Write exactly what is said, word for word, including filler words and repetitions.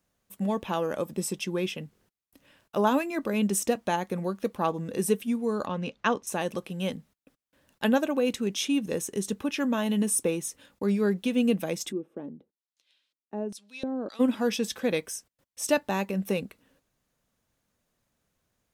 more power over the situation. Allowing your brain to step back and work the problem as if you were on the outside looking in. Another way to achieve this is to put your mind in a space where you are giving advice to a friend. As we are our own harshest critics, step back and think,